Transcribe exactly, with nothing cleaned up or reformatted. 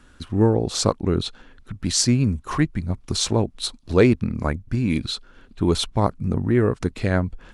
Rural settlers could be seen creeping up the slopes, laden like bees, to a spot in the rear of the camp